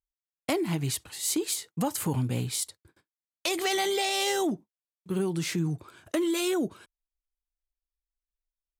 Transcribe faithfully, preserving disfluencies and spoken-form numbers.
En hij wist precies wat voor een beest. Ik wil een leeuw, brulde Jules. Een leeuw!